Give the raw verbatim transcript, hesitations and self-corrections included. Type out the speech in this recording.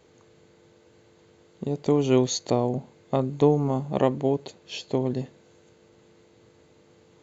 я тоже устал от дома работ что ли